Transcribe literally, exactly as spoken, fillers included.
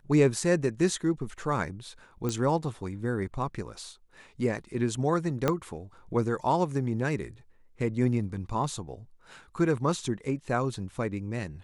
We have said that this group of tribes was relatively very populous, yet it is more than doubtful whether all of them united, had union been possible, could have mustered eight thousand fighting men.